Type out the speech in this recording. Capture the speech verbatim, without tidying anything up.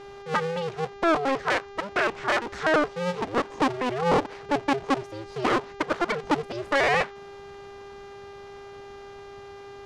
มันมีทุกตัวเลยค่ะตั้งแต่ทางเข้าที่เห็นว่าคนในรูปมันเป็นคนสีเขียวแต่ว่าเขาเป็นคนสีฟ้า